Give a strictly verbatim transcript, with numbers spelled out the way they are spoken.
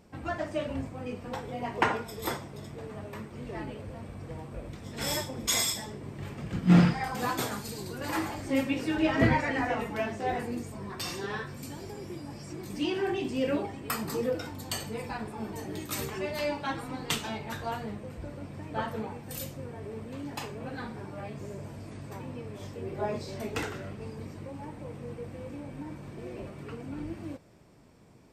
Quanto serving spoon dito? Lalaki dito. Service yung yan na sa librasa. Zero ni zero. Zero. Sabi na yung kato mo na ay ako ano. Kato mo. Wala na. Rice. Rice.